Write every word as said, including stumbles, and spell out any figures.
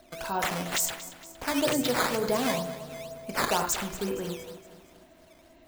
The cosmos. Time doesn't just slow down, it stops completely.